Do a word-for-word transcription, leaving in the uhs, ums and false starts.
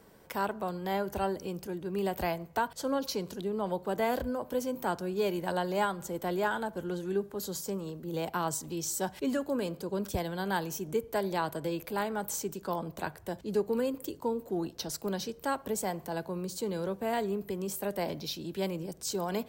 Carbon Neutral entro il duemilatrenta sono al centro di un nuovo quaderno presentato ieri dall'Alleanza Italiana per lo Sviluppo Sostenibile A S V I S. Il documento contiene un'analisi dettagliata dei Climate City Contract, i documenti con cui ciascuna città presenta alla Commissione europea gli impegni strategici, i piani di azione